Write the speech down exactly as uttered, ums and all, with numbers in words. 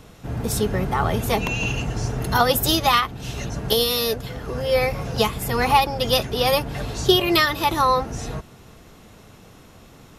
It's cheaper that way. So always do that. And we're, yeah, so we're heading to get the other heater now and head home.